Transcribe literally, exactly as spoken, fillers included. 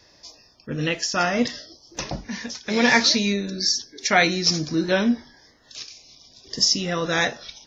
For the next side, I'm going to actually use try using glue gun to see how that